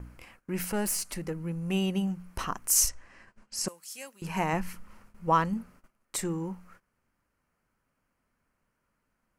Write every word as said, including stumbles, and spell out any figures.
refers to the remaining parts. So here we have one, two,